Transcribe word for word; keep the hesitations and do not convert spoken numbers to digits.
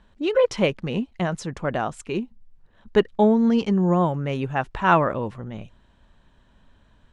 "You may take me," answered Twardowski, "but only in Rome may you have power over me."